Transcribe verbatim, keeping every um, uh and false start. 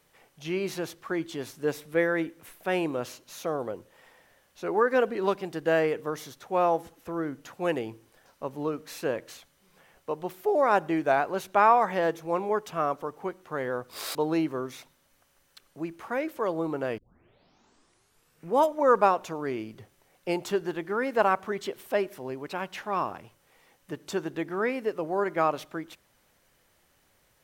Jesus preaches this very famous sermon. So we're going to be looking today at verses twelve through twenty of Luke six. But before I do that, let's bow our heads one more time for a quick prayer. Believers, we pray for illumination. What we're about to read, and to the degree that I preach it faithfully, which I try, the, to the degree that the Word of God is preached,